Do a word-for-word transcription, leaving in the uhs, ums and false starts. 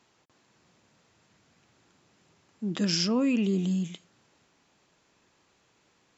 джой лилий